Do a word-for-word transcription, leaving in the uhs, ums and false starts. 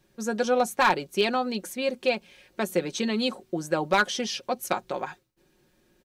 zadržala stari cjenovnik svirke, pa se većina njih uzda u bakšiš od svatova.